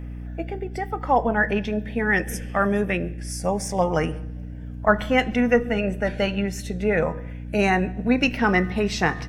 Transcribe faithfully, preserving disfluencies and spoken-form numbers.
It can be difficult when our aging parents are moving so slowly or can't do the things that they used to do, and we become impatient.